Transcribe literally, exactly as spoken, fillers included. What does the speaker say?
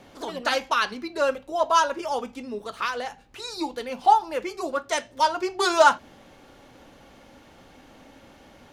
สนใจป่านนี้พี่เดินไปทั่วบ้านแล้วพี่ออกไปกินหมูกระทะแล้วพี่อยู่แต่ในห้องเนี่ยพี่อยู่มาเจ็ดวันแล้วพี่เบื่อ